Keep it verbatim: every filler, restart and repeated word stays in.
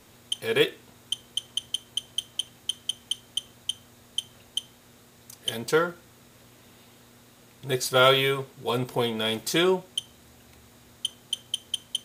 edit, enter. Next value one point nine two.